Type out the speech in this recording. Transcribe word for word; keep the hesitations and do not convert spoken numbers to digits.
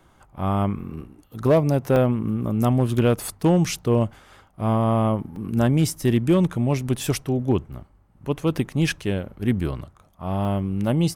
А главное это, на мой взгляд, в том, что а, на месте ребенка может быть все что угодно. Вот в этой книжке ребенок, а на месте